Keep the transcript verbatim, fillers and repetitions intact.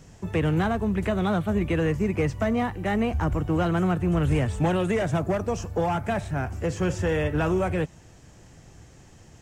Pero nada complicado, nada fácil, quiero decir, que España gane a Portugal. Manu Martín, buenos días. Buenos días, ¿a cuartos o a casa? Eso es eh, la duda que...